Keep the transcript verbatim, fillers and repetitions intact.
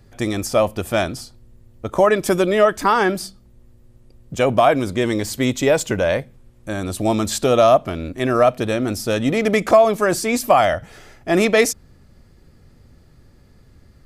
acting in self-defense. According to the New York Times, Joe Biden was giving a speech yesterday, and this woman stood up and interrupted him and said, "You need to be calling for a ceasefire." And he basically